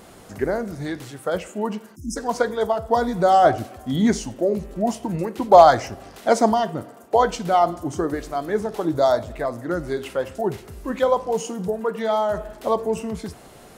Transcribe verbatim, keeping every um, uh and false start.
Grandes redes de fast food, você consegue levar qualidade, e isso com um custo muito baixo. Essa máquina pode te dar o sorvete na mesma qualidade que as grandes redes de fast food, porque ela possui bomba de ar, ela possui um sistema